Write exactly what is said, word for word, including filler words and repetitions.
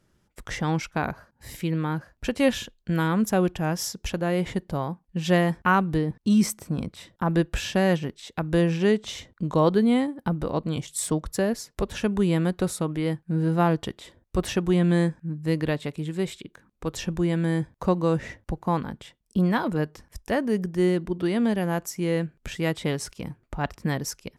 w książkach, w filmach. Przecież nam cały czas sprzedaje się to, że aby istnieć, aby przeżyć, aby żyć godnie, aby odnieść sukces, potrzebujemy to sobie wywalczyć. Potrzebujemy wygrać jakiś wyścig. Potrzebujemy kogoś pokonać. I nawet wtedy, gdy budujemy relacje przyjacielskie, partnerskie,